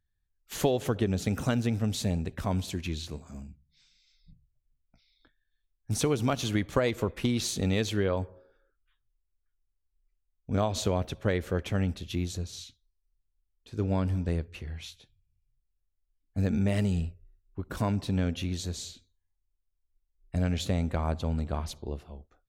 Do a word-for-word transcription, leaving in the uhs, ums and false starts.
full forgiveness and cleansing from sin that comes through Jesus alone. And so as much as we pray for peace in Israel, we also ought to pray for a turning to Jesus, to the one whom they have pierced, and that many would come to know Jesus and understand God's only gospel of hope.